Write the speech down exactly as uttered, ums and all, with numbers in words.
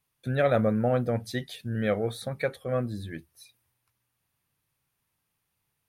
Soutenir l'amendement identique numéro cent quatre-vingt-dix-huit.